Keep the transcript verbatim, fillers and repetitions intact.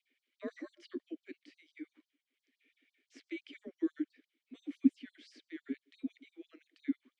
Our hearts are open to you. Speak your word. Move with your spirit. Do what you want to do.